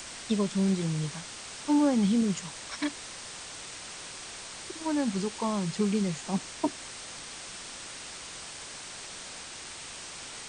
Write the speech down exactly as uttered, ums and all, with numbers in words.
이거 좋은 질문이다. 휴무에는 힘을 줘. 휴무는 무조건 졸린 애 써.